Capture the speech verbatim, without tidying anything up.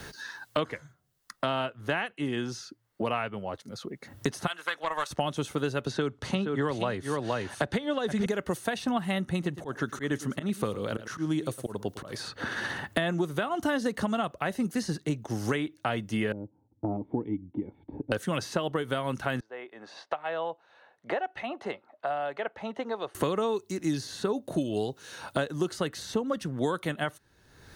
Okay. Uh, that is what I've been watching this week. It's time to thank one of our sponsors for this episode, Paint so Your Paint Life. Your Life. At Paint Your Life, you can get a professional hand-painted portrait created from any photo at a truly affordable price. And with Valentine's Day coming up, I think this is a great idea uh, for a gift. If you want to celebrate Valentine's Day in style, get a painting. Uh, get a painting of a photo. It is so cool. Uh, it looks like so much work and effort